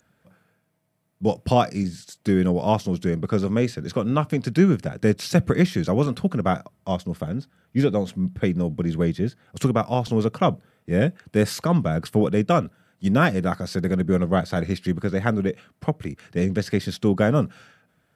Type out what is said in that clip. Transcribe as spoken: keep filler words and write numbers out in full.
what Partey's doing or what Arsenal's doing because of Mason. It's got nothing to do with that. They're separate issues. I wasn't talking about Arsenal fans. You don't, don't pay nobody's wages. I was talking about Arsenal as a club. Yeah, they're scumbags for what they've done. United, like I said, they're going to be on the right side of history because they handled it properly. Their investigation's still going on.